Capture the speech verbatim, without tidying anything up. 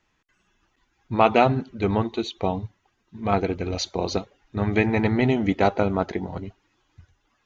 Madame de Montespan, madre della sposa, non venne nemmeno invitata al matrimonio.